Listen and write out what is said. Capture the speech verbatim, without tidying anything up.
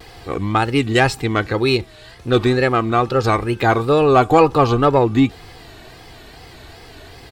Madrid, llàstima que avui no tindrem amb nosaltres el Ricardo, la qual cosa no vol dir